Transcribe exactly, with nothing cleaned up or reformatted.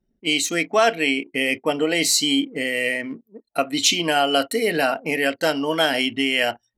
I suoi quadri, eh, quando lei si eh, avvicina alla tela, in realtà non ha idea